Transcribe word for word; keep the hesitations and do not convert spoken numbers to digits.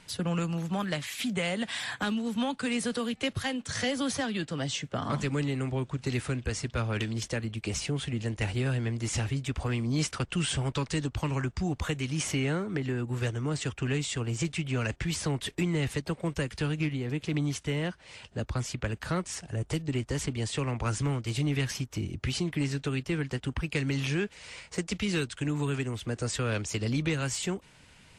selon le mouvement de la Fidèle. Un mouvement que les autorités prennent très au sérieux, Thomas Chupin. En témoignent les nombreux coups de téléphone passés par le ministère de l'Éducation, celui de l'Intérieur et même des services du Premier ministre. Tous ont tenté de prendre le pouls auprès des lycéens, mais le gouvernement a surtout l'œil sur les étudiants. La puissante U N E F est en contact régulier avec les ministères. La principale crainte à la tête de l'État, c'est bien sûr l'embrasement des universités. Et puis signe que les autorités veulent à tout prix calmer le jeu, cet épisode que nous vous révélons ce matin sur R M C, la Libération